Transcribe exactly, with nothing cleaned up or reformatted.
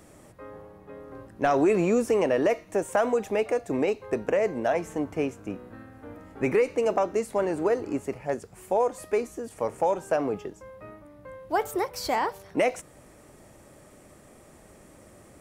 Now we're using an Electa sandwich maker to make the bread nice and tasty. The great thing about this one as well is it has four spaces for four sandwiches. What's next, Chef? Next,